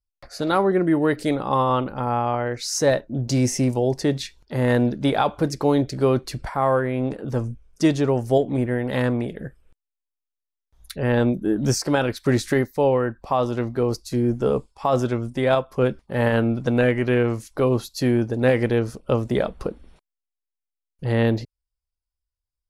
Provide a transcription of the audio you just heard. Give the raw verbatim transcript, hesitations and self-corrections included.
So now we're going to be working on our set D C voltage, and the output's going to go to powering the digital voltmeter and ammeter. And the schematic's pretty straightforward. Positive goes to the positive of the output, and the negative goes to the negative of the output. And